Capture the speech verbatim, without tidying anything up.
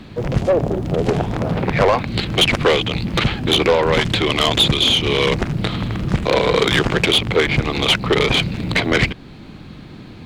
Hello? Mister President, is it all right to announce this, uh, uh, your participation in this commission?